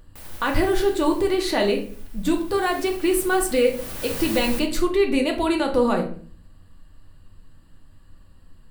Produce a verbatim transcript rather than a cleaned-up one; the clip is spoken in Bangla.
আঠারোশো চৌত্রিশ সালে যুক্তরাজ্যে ক্রিসমাস ডে একটি ব্যাংকে ছুটির দিনে পরিণত হয়।